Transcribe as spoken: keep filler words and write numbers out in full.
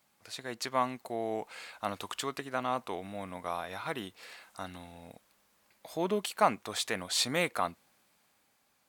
私が一番こうあの特徴的だなと思うのが、やはりあの報道機関としての使命感